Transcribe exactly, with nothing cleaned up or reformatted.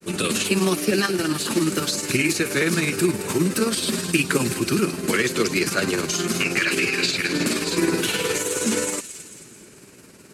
Emocionándonos juntos. Kiss F M y tú, juntos y con futuro. Por estos diez años, gracias.